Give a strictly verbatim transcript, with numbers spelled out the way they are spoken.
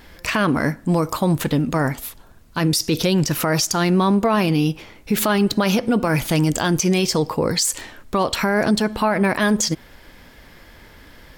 calmer, more confident birth. I'm speaking to first-time mum Bryony, who found my hypnobirthing and antenatal course brought her and her partner Anthony